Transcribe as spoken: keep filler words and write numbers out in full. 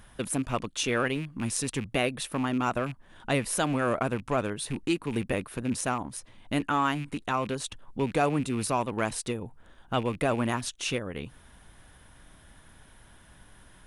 of some public charity. My sister begs for my mother. I have somewhere or other brothers who equally beg for themselves. And I, the eldest, will go and do as all the rest do. I will go and ask charity.